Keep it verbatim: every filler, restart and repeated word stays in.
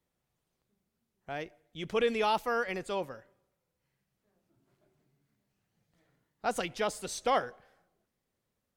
Right? You put in the offer and it's over. That's like just the start.